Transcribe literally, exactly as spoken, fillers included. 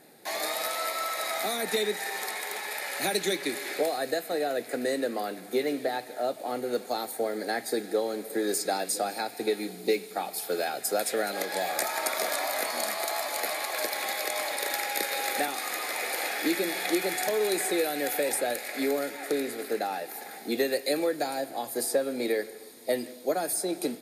All right, David. How did Drake do? Well, I definitely got to commend him on getting back up onto the platform and actually going through this dive, so I have to give you big props for that. So that's a round of applause. Now, you can, you can totally see it on your face that you weren't pleased with the dive. You did an inward dive off the seven meter, and what I've seen can